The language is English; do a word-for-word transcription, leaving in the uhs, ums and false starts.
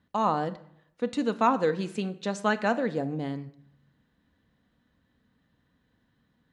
Odd, for to the father he seemed just like other young men.